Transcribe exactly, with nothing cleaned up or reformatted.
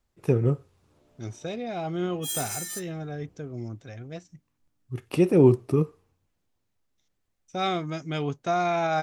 ¿Viste o no? ¿En serio? A mí me gusta harto, ya me la he visto como tres veces. ¿Por qué te gustó? O sea, me, me gusta